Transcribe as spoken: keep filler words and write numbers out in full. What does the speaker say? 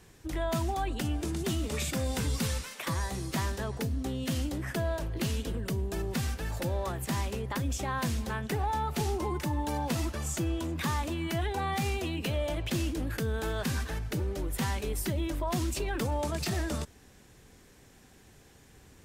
跟我一你说，看淡了功名和利禄，活在当下忙得糊涂，心态越来越平和，不再随风起落成。